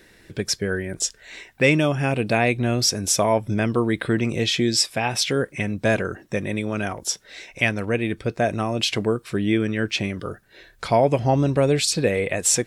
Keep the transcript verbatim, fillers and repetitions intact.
experience. They know how to diagnose and solve member recruiting issues faster and better than anyone else, and they're ready to put that knowledge to work for you and your chamber. Call the Hallman Brothers today at six